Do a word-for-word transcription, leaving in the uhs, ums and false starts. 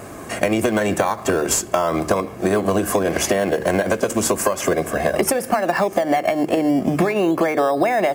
And even many doctors um, don't they don't really fully understand it, and that, that was so frustrating for him. So it's part of the hope then that in, in bringing greater awareness